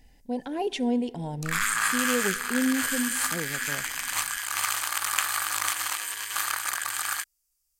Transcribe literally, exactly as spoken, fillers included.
When I joined the army, Celia was inconsolable.